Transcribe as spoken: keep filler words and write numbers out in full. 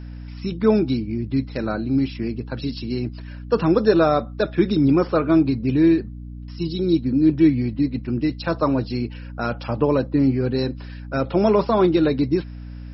시경기 유두 텔라 리미슈에게 탑시치기 또 당고들라 딱 벽이 니마 살강기 딜 시징이 그누드 유두기 좀데 차장와지 아 차도라 된 요래 정말로 상황이라기